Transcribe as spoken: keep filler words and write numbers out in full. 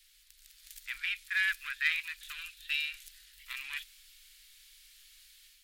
Im Weiteren muss einer gesund sein und muss